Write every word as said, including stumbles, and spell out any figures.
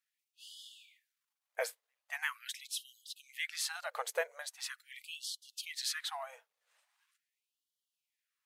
Altså, den er jo også lidt sved. Skal man virkelig sidde der konstant, mens de ser Gølle Gris, de tre til seks årige?